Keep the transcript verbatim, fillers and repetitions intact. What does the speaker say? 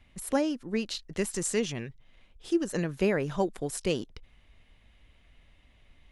Slade reached this decision, he was in a very hopeful state.